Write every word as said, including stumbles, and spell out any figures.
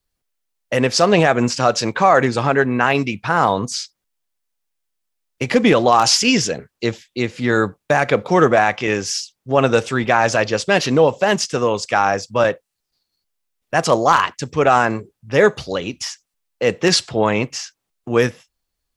And if something happens to Hudson Card, who's one hundred ninety pounds, it could be a lost season if if your backup quarterback is one of the three guys I just mentioned. No offense to those guys, but that's a lot to put on their plate at this point with